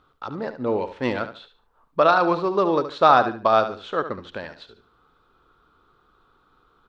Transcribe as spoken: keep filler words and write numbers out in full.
I meant no offense, but I was a little excited by the circumstances.